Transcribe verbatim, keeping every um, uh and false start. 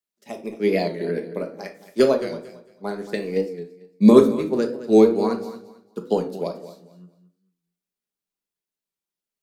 technically accurate, but I, I feel like I, my understanding is most people that deploy once deploy twice.